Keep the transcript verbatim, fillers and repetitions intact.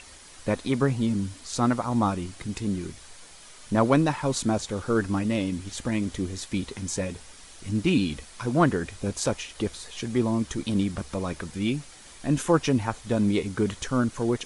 That Ibrahim, son of Al-Mahdi, continued, "Now when the housemaster heard my name, he sprang to his feet and said, 'Indeed, I wondered that such gifts should belong to any but the like of thee, and fortune hath done me a good turn for which